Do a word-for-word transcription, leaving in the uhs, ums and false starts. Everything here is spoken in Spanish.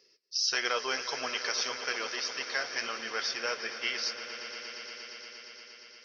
Se graduó en Comunicación Periodística en la Universidad de East.